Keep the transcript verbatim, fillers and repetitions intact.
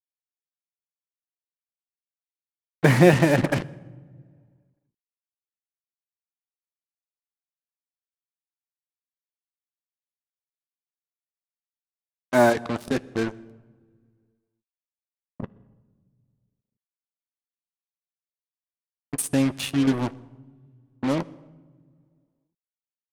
É, com certeza. Incentivo, não?